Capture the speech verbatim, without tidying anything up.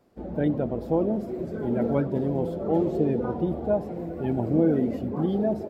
treinta personas, en la cual tenemos once deportistas, tenemos nueve disciplinas